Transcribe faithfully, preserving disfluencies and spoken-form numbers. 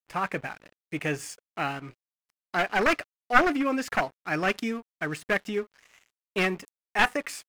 talk about it because um, I, I like all of you on this call. I like you. I respect you. And ethics